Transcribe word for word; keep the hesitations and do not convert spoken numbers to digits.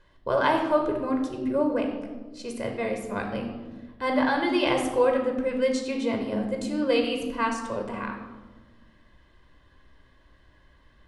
"Well, I hope it won't keep you awake," she said very smartly, and under the escort of the privileged Eugenio, the two ladies passed toward the house.